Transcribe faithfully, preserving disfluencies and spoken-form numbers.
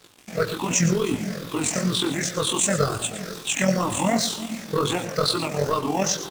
para que continue prestando serviço para a sociedade. Acho que é um avanço, o projeto que está sendo aprovado hoje.